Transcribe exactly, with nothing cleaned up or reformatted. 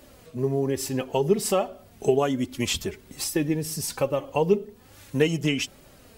numunesini alırsa olay bitmiştir. İstediğiniz siz kadar alın, neyi değiştirin?